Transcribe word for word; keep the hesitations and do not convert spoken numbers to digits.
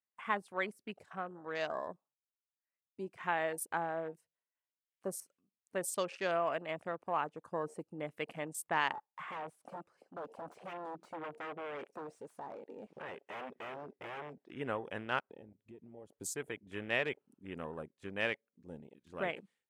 has race become real because of this the social and anthropological significance that has like, continued to reverberate through society. Right, and, and, and, you know, and not, and getting more specific, genetic, you know, like genetic lineage. Like, right.